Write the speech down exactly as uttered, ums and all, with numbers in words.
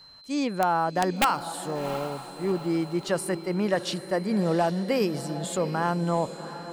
Dal basso, più di diciassettemila cittadini olandesi, insomma, hanno